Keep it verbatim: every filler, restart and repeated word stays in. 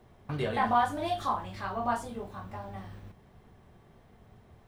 เดียวแต่บอสไม่ได้ขอนี่ค่ะว่าบอสจะดูความก้าวหน้า